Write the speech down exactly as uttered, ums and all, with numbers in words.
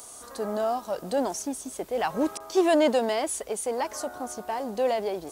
nord de Nancy. Ici, c'était la route qui venait de Metz et c'est l'axe principal de la vieille ville.